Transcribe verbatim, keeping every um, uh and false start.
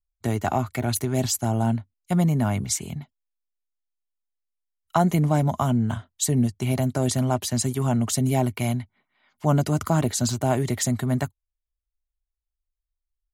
töitä ahkerasti verstallaan ja meni naimisiin. Antin vaimo Anna synnytti heidän toisen lapsensa juhannuksen jälkeen vuonna tuhatkahdeksansataayhdeksänkymmentä.